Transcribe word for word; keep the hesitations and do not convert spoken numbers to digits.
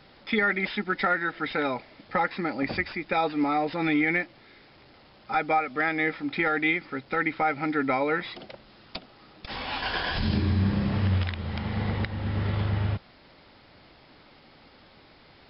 T R D supercharger for sale. Approximately sixty thousand miles on the unit. I bought it brand new from T R D for thirty-five hundred dollars.